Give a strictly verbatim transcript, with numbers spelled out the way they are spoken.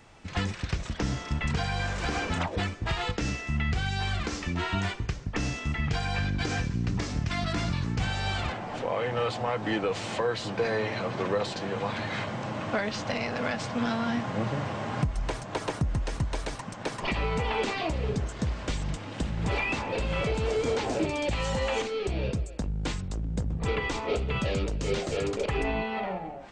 Well, you know, this might be the first day of the rest of your life. First day of the rest of my life? Mm-hmm.